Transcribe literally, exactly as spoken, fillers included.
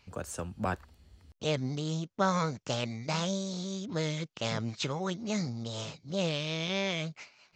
គាត់សុំបတ်em đi bon kèn đây mưa kèm chuối nhớ nhẹ nhẹ